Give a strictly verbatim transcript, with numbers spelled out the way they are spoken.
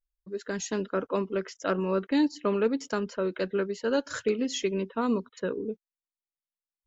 ნაგებობისგან შემდგარ კომპლექსს წარმოადგენს, რომლებიც დამცავი კედლებისა და თხრილის შიგნითაა მოქცეული.